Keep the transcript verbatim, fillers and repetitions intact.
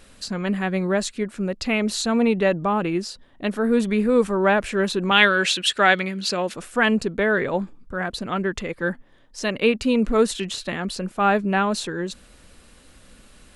Women having rescued from the Thames so many dead bodies, and for whose behoof a rapturous admirer subscribing himself a friend to burial, perhaps an undertaker, sent eighteen postage stamps and five nausers.